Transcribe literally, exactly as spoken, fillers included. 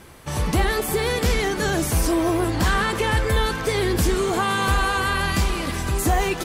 Dancing in the storm, I got nothing to hide. Take